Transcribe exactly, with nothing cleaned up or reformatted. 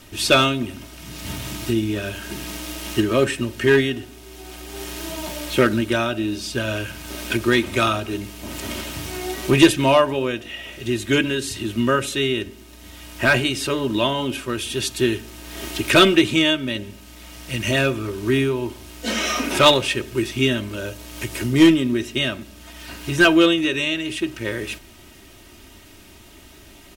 sung and the, uh, the devotional period. Certainly God is uh, a great God, and we just marvel at, at His goodness, His mercy, and how He so longs for us just to to come to Him and and have a real fellowship with Him, a, a communion with Him. He's not willing that any should perish,